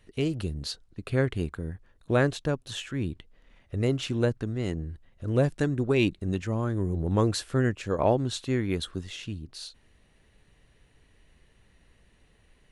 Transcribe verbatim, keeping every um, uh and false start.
Agins, the caretaker, glanced up the street, and then she let them in, and left them to wait in the drawing-room amongst furniture all mysterious with sheets.